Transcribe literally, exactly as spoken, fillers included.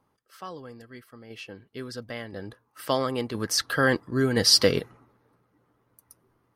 Following the Reformation, it was abandoned, falling into its current ruinous state.